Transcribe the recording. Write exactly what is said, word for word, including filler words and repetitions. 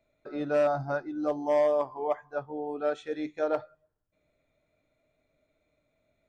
لا إله إلا الله وحده لا شريك له